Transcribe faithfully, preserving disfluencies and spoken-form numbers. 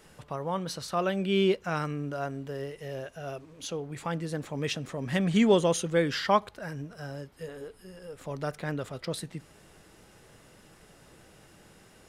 Parwan, Mister Salangi, and, and uh, uh, um, so we find this information from him. He was also very shocked and uh, uh, for that kind of atrocity.